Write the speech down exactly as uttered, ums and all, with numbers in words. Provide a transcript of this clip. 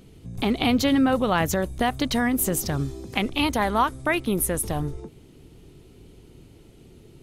an engine immobilizer theft deterrent system, an anti-lock braking system,